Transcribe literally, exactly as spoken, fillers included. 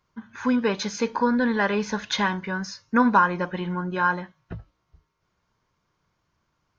Fu invece secondo nella Race of Champions, non valida per il mondiale.